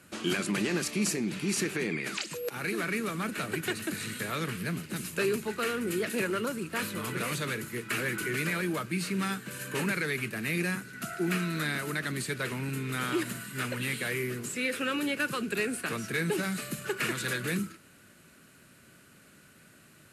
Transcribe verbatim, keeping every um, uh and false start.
Las mañanas Kiss en Kiss F M. Arriba, arriba, Marta. Oye, que si te da dormida, Marta. Estoy un poco dormida, pero no lo digas. No, pero vamos a ver, que, a ver, que viene hoy guapísima, con una rebequita negra, una, una camiseta con una, una muñeca ahí. Sí, es una muñeca con trenzas. Con trenzas, que no se les ven.